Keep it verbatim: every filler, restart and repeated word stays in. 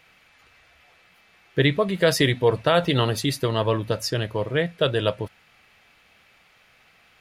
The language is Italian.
Per i pochi casi riportati non esiste una valutazione corretta della possibilità